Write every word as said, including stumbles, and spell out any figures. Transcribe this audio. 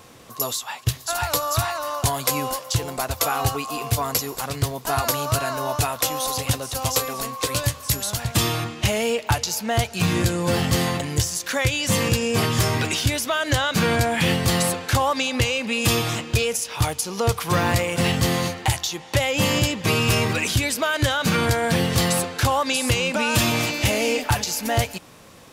Blow swag, swag, swag on you. Chillin' by the fire, we eatin' fondue. I don't know about me, but I know about you. So say hello to falsetto in three, two, swag. Hey, I just met you, and this is crazy, but here's my number, so call me maybe. It's hard to look right at your baby, but here's my number, so call me maybe. Hey, I just met you.